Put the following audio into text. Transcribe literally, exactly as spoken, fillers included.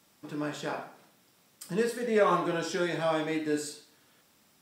to my shop. In this video I'm going to show you how I made this